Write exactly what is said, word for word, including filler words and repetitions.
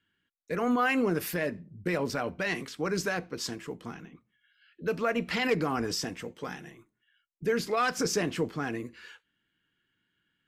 They don't mind when the Fed bails out banks. What is that but central planning? The bloody Pentagon is central planning. There's lots of central planning.